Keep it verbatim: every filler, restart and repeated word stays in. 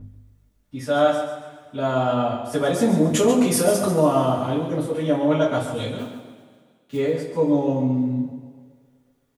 Quizás la, se parece mucho, quizás como a algo que nosotros llamamos la cazuela, que es como, mm,